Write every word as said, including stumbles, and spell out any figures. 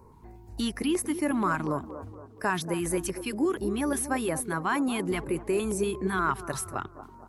и Кристофер Марло. Каждая из этих фигур имела свои основания для претензий на авторство.